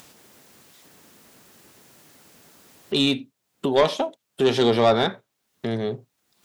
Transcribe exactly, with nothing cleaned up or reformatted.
E tu gosta? Tu já chegou a jogar, né? Uhum.